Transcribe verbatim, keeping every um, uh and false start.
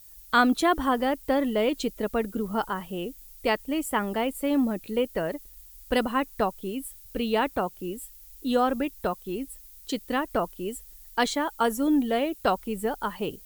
आमच्या भागात तर लय चित्रपटगृह आहे त्यातले सांगायचे म्हटले तर प्रभात टॉकीज, प्रिया टॉकीज, ईऑरबिट टॉकीज, चित्रा टॉकीज अशा अजून लय टॉकीजं आहे